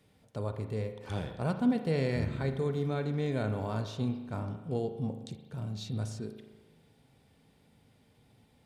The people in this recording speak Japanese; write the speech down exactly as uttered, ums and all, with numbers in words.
たわけで、はい、改めて配当利回り銘柄の安心感を実感します。